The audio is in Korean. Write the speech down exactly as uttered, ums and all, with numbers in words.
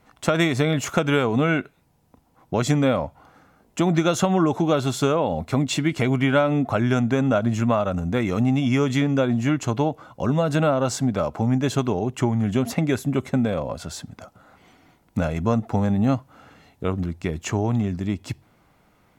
차디 생일 축하드려요. 오늘 멋있네요. 쫑디가 선물 놓고 가셨어요. 경칩이 개구리랑 관련된 날인 줄만 알았는데 연인이 이어지는 날인 줄 저도 얼마 전에 알았습니다. 봄인데 저도 좋은 일 좀 생겼으면 좋겠네요. 왔었습니다. 네, 이번 봄에는요. 여러분들께 좋은 일들이 기,